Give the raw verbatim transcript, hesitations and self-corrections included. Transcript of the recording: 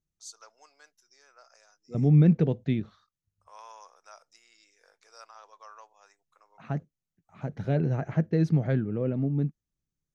بس ليمون منت دي لا يعني. ليمون منت بطيخ. اه لا دي كده انا هبقى اجربها، دي ممكن ابقى اجربها. حتى تخيل حتى اسمه حلو اللي هو ليمون منت